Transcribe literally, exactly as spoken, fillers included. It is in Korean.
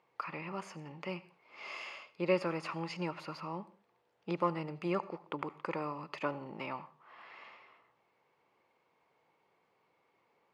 역할을 해왔었는데 이래저래 정신이 없어서 이번에는 미역국도 못 끓여드렸네요.